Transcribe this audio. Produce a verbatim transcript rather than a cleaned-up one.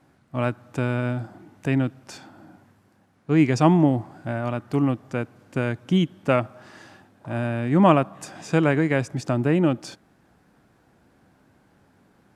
oled teinud õige sammu, oled tulnud, et kiita Jumalat selle kõige eest, mis ta on teinud.